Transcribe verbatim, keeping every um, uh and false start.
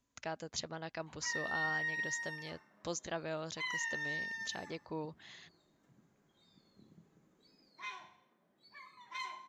potkáte třeba na kampusu a někdo jste mě pozdravil, řekli jste mi třeba děkuju.